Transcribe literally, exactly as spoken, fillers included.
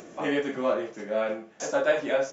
then we have to go out with the gun then sometimes he ask